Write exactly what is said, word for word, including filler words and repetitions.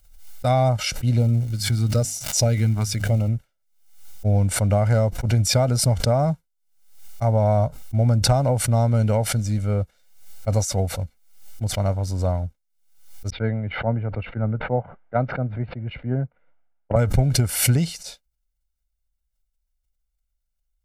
da spielen, beziehungsweise das zeigen, was sie können. Und von daher, Potenzial ist noch da, aber momentan Aufnahme in der Offensive, Katastrophe, muss man einfach so sagen. Deswegen, ich freue mich auf das Spiel am Mittwoch. Ganz, ganz wichtiges Spiel. Drei Punkte Pflicht.